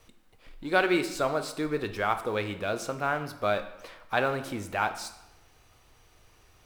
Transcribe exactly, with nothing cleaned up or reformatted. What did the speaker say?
You got to be somewhat stupid to draft the way he does sometimes, but I don't think he's that st-